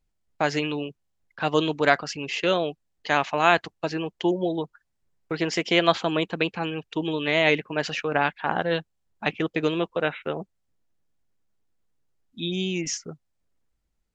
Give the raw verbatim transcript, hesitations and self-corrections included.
fazendo um, cavando um buraco assim no chão, que ela fala, ah, tô fazendo um túmulo, porque não sei o que, nossa mãe também tá no túmulo, né? Aí ele começa a chorar, cara, aquilo pegou no meu coração. Isso.